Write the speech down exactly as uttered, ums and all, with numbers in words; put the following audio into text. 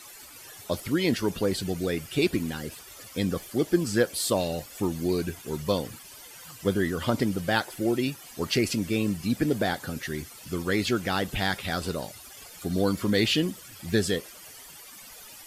a three inch replaceable blade caping knife, and the Flip and Zip saw for wood or bone. Whether you're hunting the back forty or chasing game deep in the backcountry, the Razor Guide Pack has it all. For more information, visit